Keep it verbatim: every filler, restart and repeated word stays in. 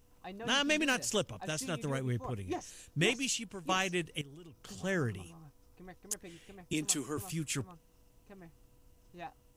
I know. Nah, maybe not slip up. That's not the right way of putting it. Yes. Maybe yes. she provided yes. a little clarity come on, come on, come on. Come here, come here, Piggy. Come here. into come on, her come future. Come, come here. Yeah.